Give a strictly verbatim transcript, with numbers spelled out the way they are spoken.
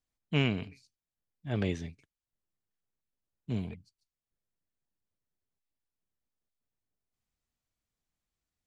Mm, amazing. Mm,